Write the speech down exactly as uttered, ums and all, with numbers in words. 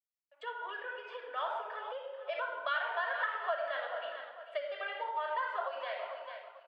ନିଜ ଭୁଲରୁ କିଛି ନ ଶିଖନ୍ତି ଏବଂ ବାରମ୍ବାର ତାହା କରିଚାଲନ୍ତି, ସେତେବେଳେ ମୁଁ ହତାଶ ହୋଇଯାଏ।